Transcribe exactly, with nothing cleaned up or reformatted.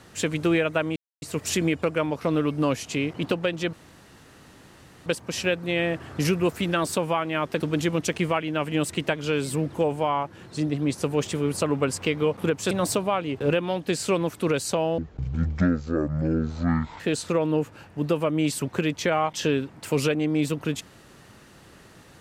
Przewiduje Rada Ministrów, przyjmie program ochrony ludności i to będzie bezpośrednie źródło finansowania. Tego będziemy oczekiwali na wnioski także z Łukowa, z innych miejscowości województwa lubelskiego, które przefinansowali remonty schronów, które są, budowa nowych schronów, budowa miejsc ukrycia, czy tworzenie miejsc ukrycia.